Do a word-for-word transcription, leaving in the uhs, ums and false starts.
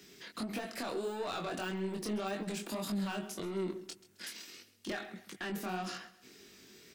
komplett K O, aber dann mit den Leuten gesprochen hat und ja, einfach